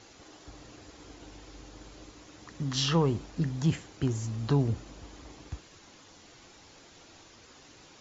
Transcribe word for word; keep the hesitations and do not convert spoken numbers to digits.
джой иди в пизду